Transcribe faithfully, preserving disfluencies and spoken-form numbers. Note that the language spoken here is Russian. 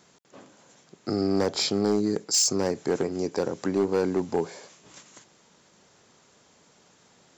ночные снайперы неторопливая любовь